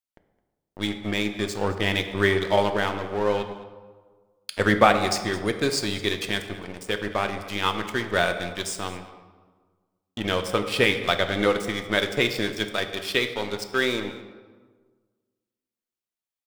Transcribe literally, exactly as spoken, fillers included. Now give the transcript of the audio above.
We've made this organic grid all around the world. Everybody is here with us, so you get a chance to witness everybody's geometry rather than just some, you know, some shape. Like I've been noticing these meditations, just like the shape on the screen.